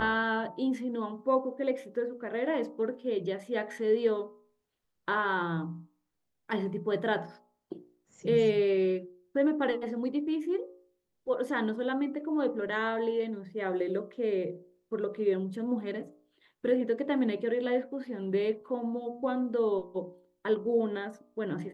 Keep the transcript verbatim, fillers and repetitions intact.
insinúa un poco que el éxito de su carrera es porque ella sí accedió a, a ese tipo de tratos. Sí, eh, sí. Pues me parece muy difícil, o sea, no solamente como deplorable y denunciable lo que, por lo que viven muchas mujeres, pero siento que también hay que abrir la discusión de cómo cuando algunas, bueno, así